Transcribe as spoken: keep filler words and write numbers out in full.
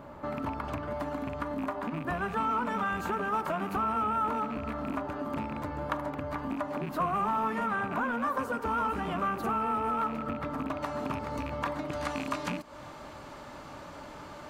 دل جان من شده وطن تو، توی من هر نفس تازه من تو.